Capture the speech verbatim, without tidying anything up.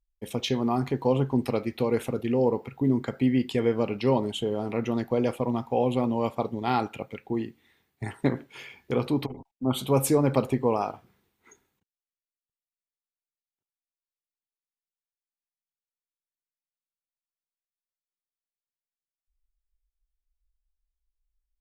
e facevano anche cose contraddittorie fra di loro, per cui non capivi chi aveva ragione, se avevano ragione quelli a fare una cosa, noi a farne un'altra, per cui era tutto una situazione particolare.